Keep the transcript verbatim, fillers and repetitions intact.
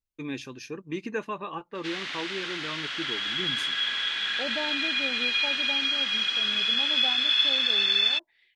uyumaya çalışıyorum. Bir iki defa hatta rüyanın kaldığı yerden devam ettiği de oldu, biliyor musun? O bende de oluyor. Sadece bende olduğunu sanıyordum ama bende şöyle oluyor.